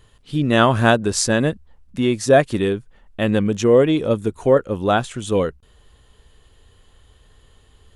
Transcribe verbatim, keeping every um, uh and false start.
He now had the Senate, the executive, and the majority of the court of last resort.